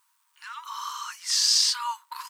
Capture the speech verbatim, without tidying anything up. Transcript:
Oh, he's so